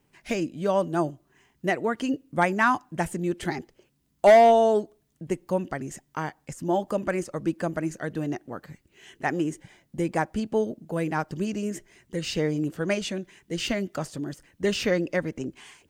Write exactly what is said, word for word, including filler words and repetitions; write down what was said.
Hey, y'all know, networking right now, that's a new trend. All the companies, are small companies or big companies, are doing networking. That means they got people going out to meetings, they're sharing information, they're sharing customers, they're sharing everything.